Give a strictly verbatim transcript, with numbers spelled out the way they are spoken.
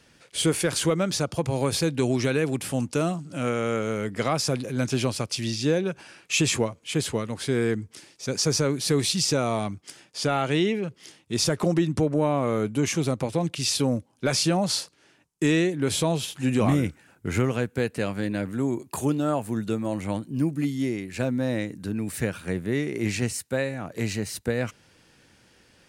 se faire soi-même sa propre recette de rouge à lèvres ou de fond de teint euh, grâce à l'intelligence artificielle chez soi. Chez soi. Donc c'est, ça, ça, ça, ça aussi, ça, ça arrive et ça combine pour moi euh, deux choses importantes qui sont la science et le sens du durable. Mais, je le répète, Hervé Navelou, Crooner vous le demande, Jean, n'oubliez jamais de nous faire rêver et j'espère, et j'espère